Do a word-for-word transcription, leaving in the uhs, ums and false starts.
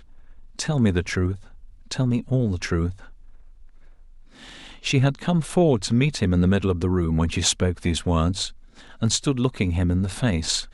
"Tell me the truth. Tell me all the truth." She had come forward to meet him in the middle of the room when she spoke these words, and stood looking him in the face.